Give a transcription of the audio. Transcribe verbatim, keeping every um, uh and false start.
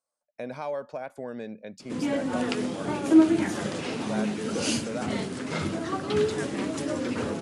and how our platform and, and team stack up. Come over here.